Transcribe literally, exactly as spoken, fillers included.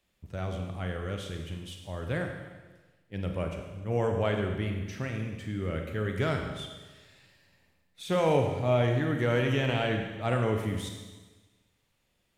one thousand I R S agents are there in the budget, nor why they're being trained to uh, carry guns. So uh, here we go. And again, I, I don't know if you've